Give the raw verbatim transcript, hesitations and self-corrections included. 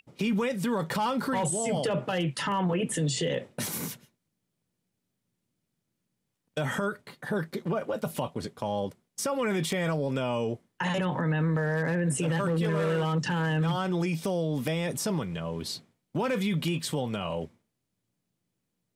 He went through a concrete all wall. All souped up by Tom Waits and shit. The Herc, Herc, what, what the fuck was it called? Someone in the channel will know. I don't remember. I haven't seen the that movie in a really long time. Non-lethal van. Someone knows. One of you geeks will know.